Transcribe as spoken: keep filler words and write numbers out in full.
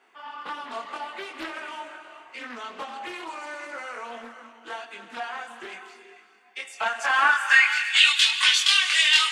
I'm a Barbie girl in my Barbie world, life in plastic. It's fantastic. You can brush my hair.